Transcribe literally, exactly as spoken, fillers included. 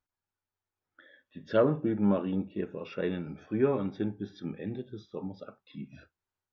Die Zaunblüten-Marienkäfer erscheinen im Frühjahr und sind bis zum Ende des Sommers aktiv.